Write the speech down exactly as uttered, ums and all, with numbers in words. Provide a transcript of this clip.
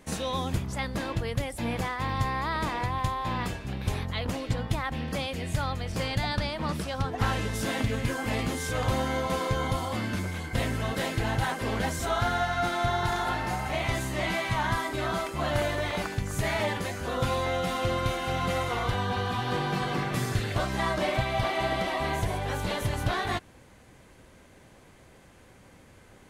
Ya no puedo esperar. Hay mucho que aprender y eso me llena de emoción. Hay un sueño y una ilusión dentro de cada corazón. Este año puede ser mejor. Otra vez las clases van a...